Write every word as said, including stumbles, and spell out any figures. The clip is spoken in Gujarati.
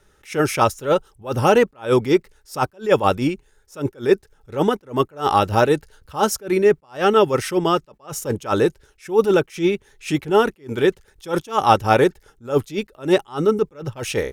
શિક્ષણશાસ્ત્ર વધારે પ્રાયોગિક, સાકલ્યવાદી, સંકલિત, રમત-રમકડાં આધારિત, ખાસ કરીને પાયાના વર્ષોમાં તપાસ સંચાલિત, શોધલક્ષી, શીખનાર કેન્દ્રિત, ચર્ચા આધારિત, લવચીક અને આનંદપ્રદ હશે.